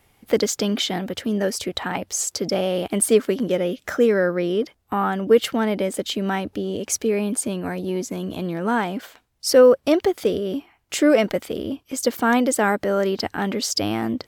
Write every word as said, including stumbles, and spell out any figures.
the distinction between those two types today and see if we can get a clearer read on which one it is that you might be experiencing or using in your life. So empathy, true empathy, is defined as our ability to understand